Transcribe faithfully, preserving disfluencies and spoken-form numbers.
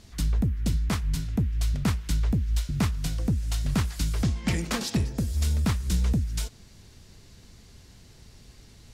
Can't touch this.